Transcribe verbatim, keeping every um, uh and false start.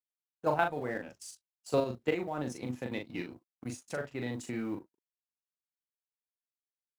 they'll have awareness. So day one is infinite you. We start to get into